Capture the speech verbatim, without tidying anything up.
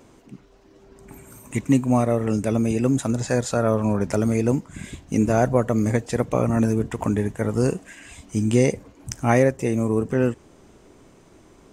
கிட்னிகுமார் அவர்களின் தலைமையிலும் சந்திரசேகர் சார் அவர்களுடைய தலைமையிலும் இந்த ஆர்ப்பாட்டம் மிகச் சிறப்பாக நடந்துவிட்டு கொண்டிருக்கிறது. இங்கே ஆயிரத்தி ஐநூறு உறுப்பினர்கள்